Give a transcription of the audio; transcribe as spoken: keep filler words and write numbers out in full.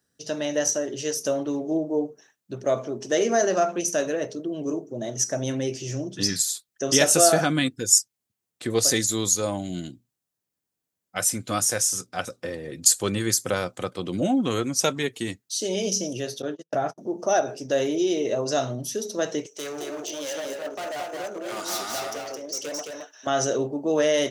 também dessa gestão do Google, do próprio... Que daí vai levar para o Instagram, é tudo um grupo, né? Eles caminham meio que juntos. Isso. Então, e essas tua... ferramentas que vocês Pode... usam, assim, estão acessos, é, disponíveis para todo mundo? Eu não sabia que... Sim, sim, gestor de tráfego. Claro que daí, os anúncios, tu vai ter que ter o dinheiro aí para pagar por anúncios, ah, tem que ter um esquema. Mas o Google Ads,